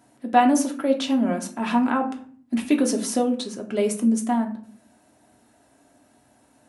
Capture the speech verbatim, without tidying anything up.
The banners of great generals are hung up, and figures of soldiers are placed in the stand.